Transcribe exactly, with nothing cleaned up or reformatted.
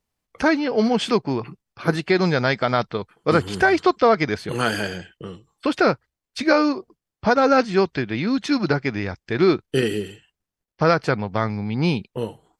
対に面白く弾けるんじゃないかなと、私期待しとったわけですよ。うん、はいはいはい。うん、そしたら、違うパララジオっていうで YouTube だけでやってる、ええ、パラちゃんの番組に、うん、